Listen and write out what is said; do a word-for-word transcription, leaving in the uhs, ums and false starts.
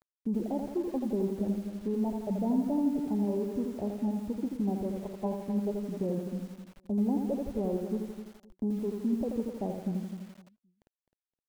In the absence of data, we must abandon the analytic or scientific method of investigation and must approach it into synthetic fashion.